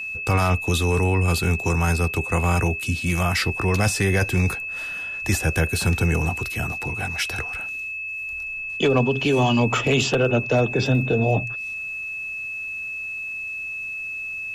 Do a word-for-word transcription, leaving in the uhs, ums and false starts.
találkozóról, az önkormányzatokra váró kihívásokról beszélgetünk. Tisztelettel köszöntöm, jó napot kívánok, polgármester úr! Jó napot kívánok, és szeretettel köszöntöm a